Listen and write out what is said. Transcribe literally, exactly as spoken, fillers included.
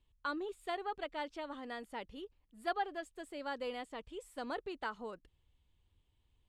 आम्ही सर्व प्रकारच्या वाहनांसाठी जबरदस्त सेवा देण्यासाठी समर्पित आहोत!